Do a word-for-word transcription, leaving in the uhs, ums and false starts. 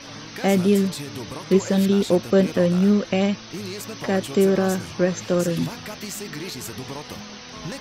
Adil recently opened a new Air Karthira restaurant.